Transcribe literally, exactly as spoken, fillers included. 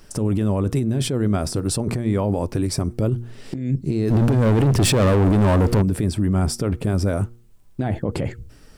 Så originalet innan kör remastered. Sån kan ju jag vara till exempel. Mm. Du behöver inte köra originalet om det finns remastered, kan jag säga. Nej, okej. Okay.